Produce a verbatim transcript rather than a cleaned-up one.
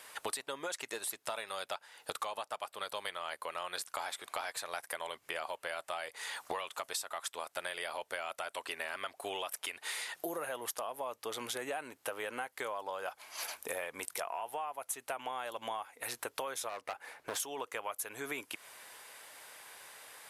Mutta sitten on myöskin tietysti tarinoita, jotka ovat tapahtuneet omina aikoina. On ne sitten kahdeksankymmentäkahdeksan lätkän olympiahopeaa tai World Cupissa kaksituhattaneljä hopeaa tai toki ne M M-kullatkin. Urheilusta avautuu semmoisia jännittäviä näköaloja, mitkä avaavat sitä maailmaa ja sitten toisaalta ne sulkevat sen hyvinkin